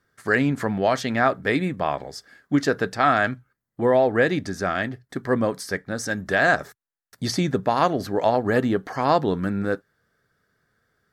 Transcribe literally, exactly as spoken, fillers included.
refrain from washing out baby bottles, which at the time were already designed to promote sickness and death. You see, the bottles were already a problem in that